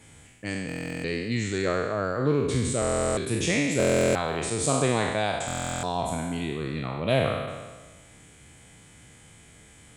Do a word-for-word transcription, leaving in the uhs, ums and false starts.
and they usually are, are a little too sorry to change that reality. So something like that off and immediately, you know, whatever.